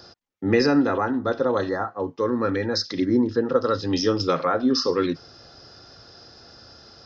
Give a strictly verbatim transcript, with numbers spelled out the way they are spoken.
Més endavant va treballar autònomament escrivint i fent retransmissions de ràdio sobre literatura.